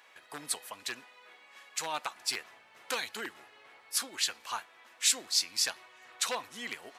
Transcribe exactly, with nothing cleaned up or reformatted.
工作方针：抓党建，带队伍，促审判，树形象，创一流，